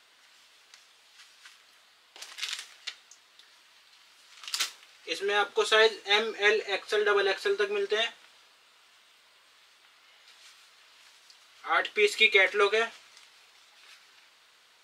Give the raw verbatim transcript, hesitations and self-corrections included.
इसमें आपको size M L XL double XL तक मिलते हैं। आठ पीस की कैटलॉग है।